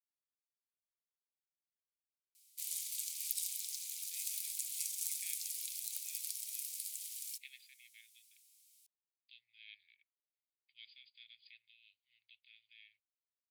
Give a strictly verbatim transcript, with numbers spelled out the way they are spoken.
en ese nivel donde, donde puedes estar haciendo un total de